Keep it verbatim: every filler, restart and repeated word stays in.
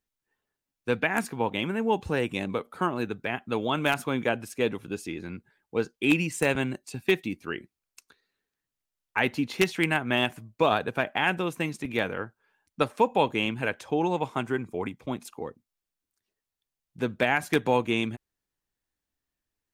the basketball game, and they will play again, but currently the ba- the one basketball game got scheduled for the season was eighty-seven to fifty-three. I teach history, not math, but if I add those things together, the football game had a total of one hundred forty points scored. The basketball game